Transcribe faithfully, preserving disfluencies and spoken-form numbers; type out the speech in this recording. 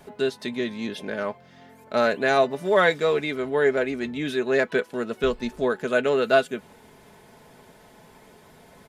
this to good use now. Uh, now, before I go and even worry about even using Lampet for the Filthy Fort, because I know that that's good.